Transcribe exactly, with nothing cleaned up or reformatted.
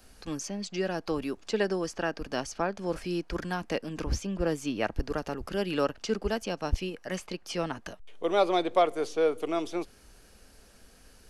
în sens giratoriu. Cele două straturi de asfalt vor fi turnate într-o singură zi, iar pe durata lucrărilor, circulația va fi restricționată. Urmează mai departe să turnăm sens